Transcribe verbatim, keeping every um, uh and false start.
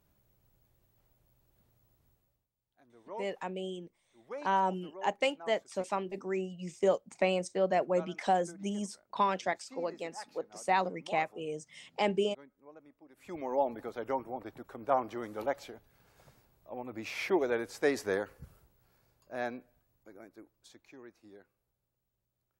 That, I mean, um, I think that to some degree you feel fans feel that way because these contracts go against what the salary cap is, and being. Well, let me put a few more on because I don't want it to come down during the lecture. I want to be sure that it stays there, and we're going to secure it here.